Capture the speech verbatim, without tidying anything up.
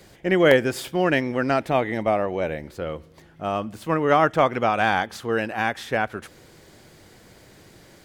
Anyway, this morning we're not talking about our wedding. So um, this morning we are talking about Acts. We're in Acts chapter